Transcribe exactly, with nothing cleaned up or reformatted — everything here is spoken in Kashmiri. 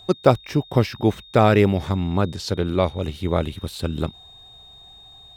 تَتھ چھُ خۄش گُفتارے محمد صلی اللہ علیہ وسلم۔